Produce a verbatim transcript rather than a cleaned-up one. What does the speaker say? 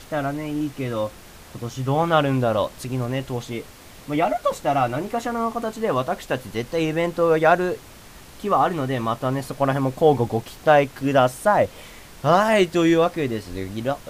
来たらね、いいけど、今年どうなるんだろう。次のね、投資。まあ、やるとしたら、何かしらの形で私たち絶対イベントをやる気はあるので、またね、そこら辺も交互ご期待ください。はい、というわけでですね、